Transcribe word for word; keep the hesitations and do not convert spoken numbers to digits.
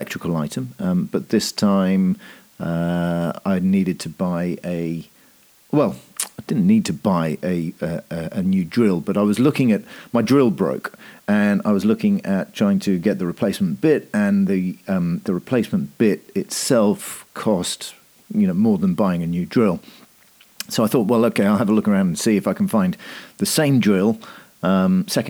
electrical item, um, but this time uh, I needed to buy a, well, I didn't need to buy a, a, a new drill, but I was looking at, my drill broke, and I was looking at trying to get the replacement bit, and the um, the replacement bit itself cost, you know, more than buying a new drill. So I thought, well, okay, I'll have a look around and see if I can find the same drill, um, second